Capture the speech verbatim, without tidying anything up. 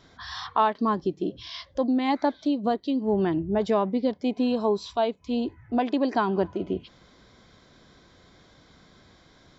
आठ माह की थी। तो मैं तब थी वर्किंग वूमेन, मैं जॉब भी करती थी, हाउसवाइफ थी, मल्टीपल काम करती थी।